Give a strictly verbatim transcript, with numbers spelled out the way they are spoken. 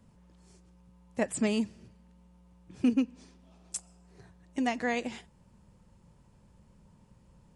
That's me. Isn't that great?